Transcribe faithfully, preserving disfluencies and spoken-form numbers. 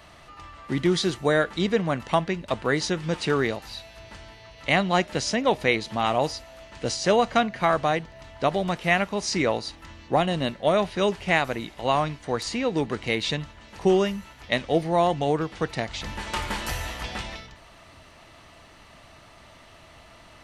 reduces wear even when pumping abrasive materials. And like the single-phase models, the silicon carbide double mechanical seals run in an oil-filled cavity, allowing for seal lubrication, cooling, and overall motor protection.